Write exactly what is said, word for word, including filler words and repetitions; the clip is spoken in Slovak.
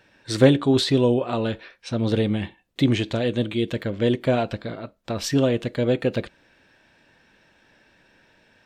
s veľkou silou, ale samozrejme tým, že tá energia je taká veľká a, taká, a tá sila je taká veľká, tak